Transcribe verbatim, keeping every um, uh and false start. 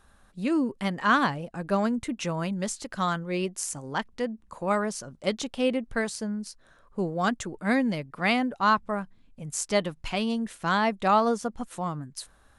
You and I are going to join Mister Conread's selected chorus of educated persons who want to earn their grand opera instead of paying five dollars a performance.